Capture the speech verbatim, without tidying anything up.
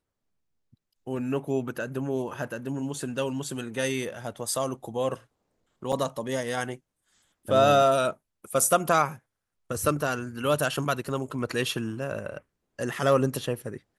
وانكم بتقدموا هتقدموا الموسم ده والموسم الجاي هتوسعوا للكبار، الوضع الطبيعي يعني. ف تمام. فاستمتع فاستمتع دلوقتي، عشان بعد كده ممكن ما تلاقيش ال- الحلاوة اللي انت شايفها دي.